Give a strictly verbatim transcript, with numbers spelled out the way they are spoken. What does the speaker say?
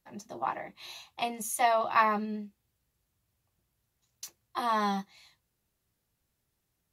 into the water. And so, um, uh,